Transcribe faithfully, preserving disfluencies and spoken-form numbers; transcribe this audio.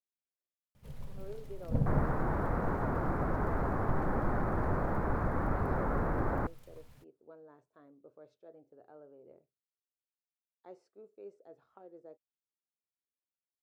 Set of teeth one last time before strutting to the elevator. I screw-faced as hard as I could.